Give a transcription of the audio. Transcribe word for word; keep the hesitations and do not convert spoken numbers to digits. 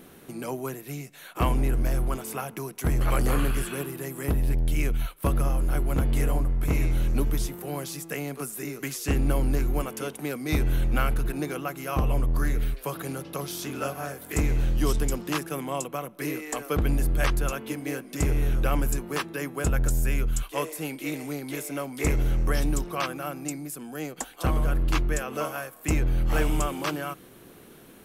You know what it is. I don't need a man when I slide, do a drill. My young niggas ready, they ready to kill. Fuck all night when I get on the pill. New bitch, she foreign, she stay in Brazil. Be shitting on nigga when I touch me a meal. Nine cook a nigga like he all on the grill. Fucking her throat, she love how it feel. You'll think I'm dead cause I'm all about a bill. I'm flipping this pack till I get me a deal. Diamonds it wet, they wet like a seal. Whole team eating, we ain't missing no meal. Brand new car and I need me some rim. Chopper got a kickback, I love how it feel. Play with my money, I